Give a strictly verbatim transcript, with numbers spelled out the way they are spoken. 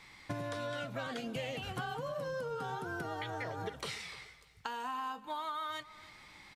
Running game. Oh, I want